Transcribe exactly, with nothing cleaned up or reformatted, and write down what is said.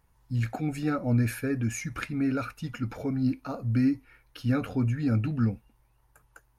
Il convient en effet de supprimer l'article premier A B qui introduit un doublon.